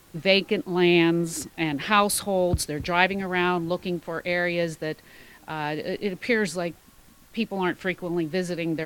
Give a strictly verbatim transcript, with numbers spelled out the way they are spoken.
vacant lands and households. They're driving around looking for areas that uh, it appears like people aren't frequently visiting their